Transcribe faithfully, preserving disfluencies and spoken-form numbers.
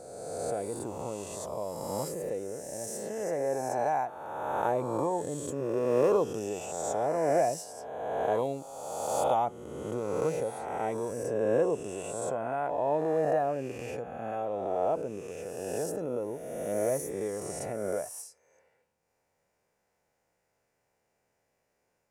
I get to a point where, oh, once I get into that, I go into the middle position. I don't rest. I don't stop doing push-ups. I go into the middle position. So I'm not all the way down in the push-up, I'm not all the way up in the push-up. I'm just in the middle, and rest there for ten breaths.